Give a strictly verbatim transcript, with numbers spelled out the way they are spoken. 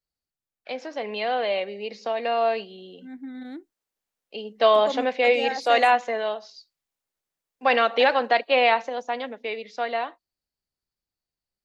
Eso es el miedo de vivir solo y, uh-huh. y todo. Yo me fui a vivir sola hace dos... Bueno, te iba a contar que hace dos años me fui a vivir sola